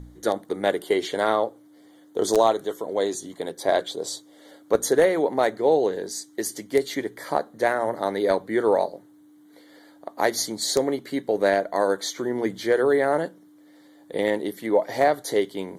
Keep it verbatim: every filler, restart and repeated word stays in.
dump the medication out. There's a lot of different ways that you can attach this. But today what my goal is, is to get you to cut down on the albuterol. I've seen so many people that are extremely jittery on it, and if you have taken